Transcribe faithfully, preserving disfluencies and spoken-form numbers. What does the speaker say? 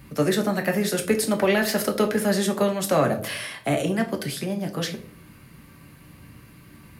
Θα το δεις όταν θα καθίσεις στο σπίτι σου να απολαύσεις αυτό το οποίο θα ζήσει ο κόσμος τώρα. Ε, είναι από το χίλια εννιακόσια